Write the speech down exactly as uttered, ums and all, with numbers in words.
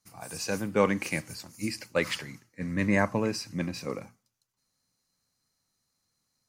by the seven-building campus on East Lake Street in Minneapolis, Minnesota.